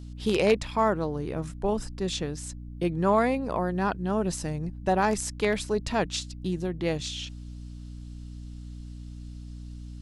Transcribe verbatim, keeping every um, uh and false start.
He ate heartily of both dishes, ignoring or not noticing that I scarcely touched either dish.